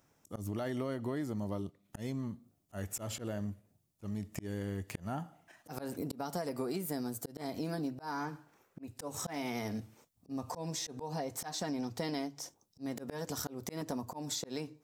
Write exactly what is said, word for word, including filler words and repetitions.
אז אולי לא אגואיזם, אבל האם ההצעה שלהם תמיד תהיה כנה? אבל דיברת על אגואיזם, אז אתה יודע, אם אני באה מתוך אה, מקום שבו ההצעה שאני נותנת מדברת לחלוטין את המקום שלי,